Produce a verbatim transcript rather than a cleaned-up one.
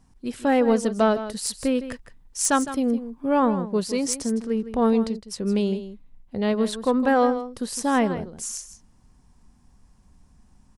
If I was about to speak, something wrong was instantly pointed to me, and I was compelled to silence.